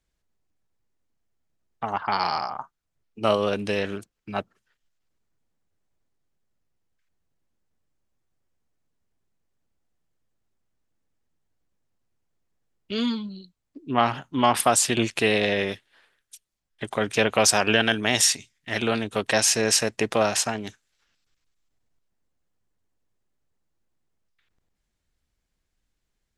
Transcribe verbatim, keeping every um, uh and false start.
Ajá. No duden del... no- Mm, más, más fácil que, que cualquier cosa. Lionel Messi es el único que hace ese tipo de hazaña.